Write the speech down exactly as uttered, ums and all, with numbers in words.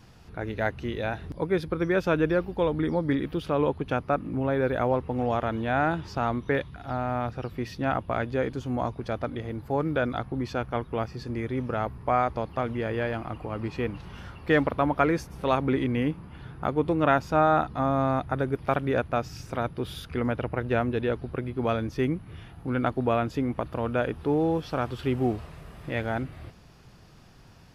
kaki-kaki ya. Oke, seperti biasa, jadi aku kalau beli mobil itu selalu aku catat mulai dari awal pengeluarannya sampai uh, servisnya apa aja, itu semua aku catat di handphone dan aku bisa kalkulasi sendiri berapa total biaya yang aku habisin. Oke, yang pertama kali setelah beli ini aku tuh ngerasa uh, ada getar di atas seratus kilometer per jam. Jadi aku pergi ke balancing, kemudian aku balancing empat roda itu seratus ribu, ya kan.